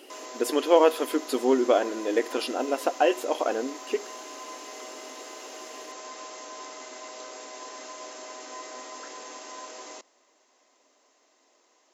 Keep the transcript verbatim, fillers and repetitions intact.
Das Motorrad verfügt sowohl über einen elektrischen Anlasser als auch einen Kick.